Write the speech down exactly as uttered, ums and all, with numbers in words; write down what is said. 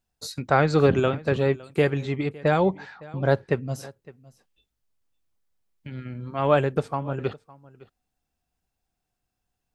بس انت عايزه غير لو انت جايب جايب الجي بي اي بتاعه ومرتب مثلا. امم اوائل الدفعه هم اللي بيختاروا.